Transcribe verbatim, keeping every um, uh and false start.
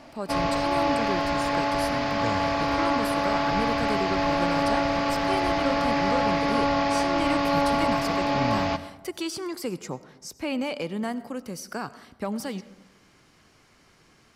퍼진 천연구를 들 수가 있겠습니다. 네. 콜럼버스가 아메리카 대륙을 발견하자 스페인을 비롯한 유럽인들이 신대륙 개척에 나서게 됩니다. 특히 십육 세기 초 스페인의 에르난 코르테스가 병사 육